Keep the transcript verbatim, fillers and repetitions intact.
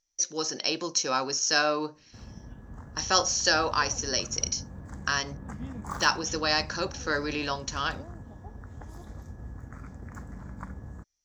wasn't able to. I was so, I felt so isolated, and that was the way I coped for a really long time.